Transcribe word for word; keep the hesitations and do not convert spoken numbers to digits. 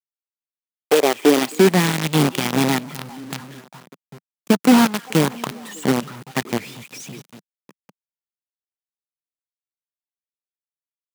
Pidä vielä syvään henkeä nenän kautta ja puhalla keuhkot suun kautta tyhjiksi.